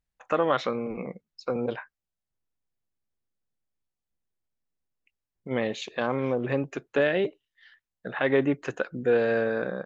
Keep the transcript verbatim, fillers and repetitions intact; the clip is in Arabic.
احترم عشان عشان نلحق. ماشي يا عم، الهنت بتاعي الحاجة دي بتت... ب...